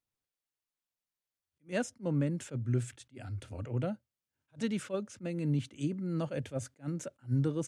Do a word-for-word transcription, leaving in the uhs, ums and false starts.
Im ersten Moment verblüfft die Antwort, oder? Hatte die Volksmenge nicht eben noch etwas ganz anderes